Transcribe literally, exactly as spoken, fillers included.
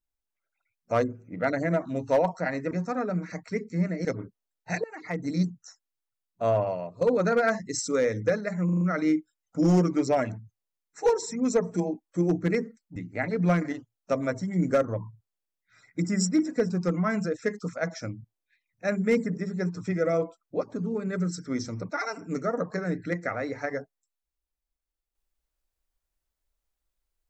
طيب يبقى انا هنا متوقع ان ده، يا ترى لما هكليك هنا ايه ده؟ هل انا هديليت؟ اه هو ده بقى السؤال، ده اللي احنا بنقول عليه بور ديزاين. فورس يوزر تو تو اوبريت دي يعني ايه بلايندلي؟ طب ما تيجي نجرب. It is difficult to determine the effect of action and make it difficult to figure out what to do in every situation. طب تعالى نجرب كده، نكليك على اي حاجه.